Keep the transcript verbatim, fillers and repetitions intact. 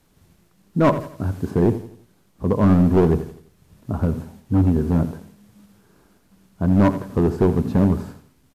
Not, I have to say, for the honour and glory. I have no need of that. And not for the silver chalice.